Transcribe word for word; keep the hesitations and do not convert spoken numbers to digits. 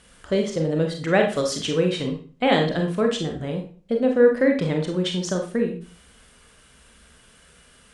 placed him in the most dreadful situation, and, unfortunately, it never occurred to him to wish himself free.